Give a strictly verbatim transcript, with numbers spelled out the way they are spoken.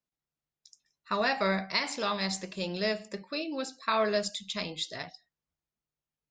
However, as long as the king lived, the queen was powerless to change that.